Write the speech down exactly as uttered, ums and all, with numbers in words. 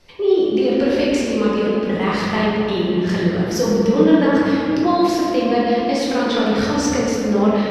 Nie deur perfeksie, maar deur opregtheid en geloof. So op donderdag twaalf September is Fransja die gaskunstenaar